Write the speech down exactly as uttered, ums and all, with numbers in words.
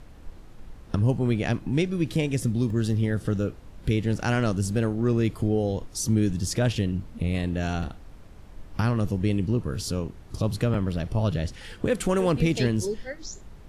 I'm hoping we get, maybe we can get some bloopers in here for the patrons. I don't know. This has been a really cool, smooth discussion, and uh, I don't know if there'll be any bloopers. So, Club Scum members, I apologize. We have twenty-one patrons. Bloopers?